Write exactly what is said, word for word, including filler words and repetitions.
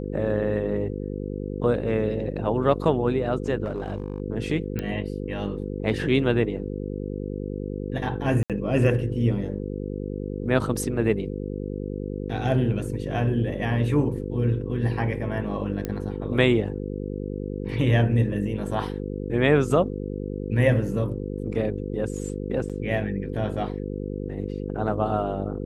آه آه هقول رقم وقول لي ازيد ولا اقل، ماشي؟ ماشي يلا. عشرين ميدالية. لا ازيد وازيد كتير يعني. مية وخمسين ميدالية. اقل بس مش اقل يعني. شوف قول قول لي حاجه كمان واقول لك انا صح ولا غلط. مية. يا ابن الذين صح. مية بالظبط. مية بالظبط. جامد. يس يس. جامد جبتها صح. ماشي انا بقى